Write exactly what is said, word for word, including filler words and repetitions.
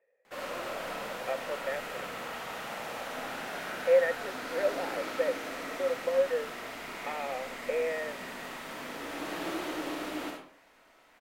for Bethlehem. And I just realized that little murders uh, and